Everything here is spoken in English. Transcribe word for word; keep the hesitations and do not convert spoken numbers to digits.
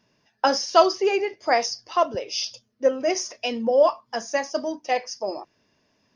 Associated Press published the list in more accessible text form.